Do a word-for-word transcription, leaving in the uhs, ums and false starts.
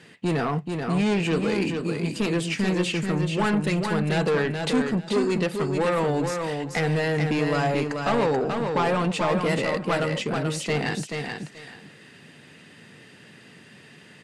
You know, you know, usually, usually you can't just transition, transition from one thing to another, to another, two completely different worlds, worlds, and then and be, then like, be like, oh, oh why don't y'all get it? Why don't you understand?